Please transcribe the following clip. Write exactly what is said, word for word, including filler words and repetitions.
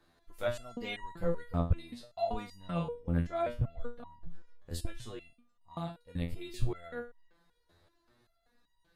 Professional data recovery companies always know when a drive's been worked on, especially uh, in a case where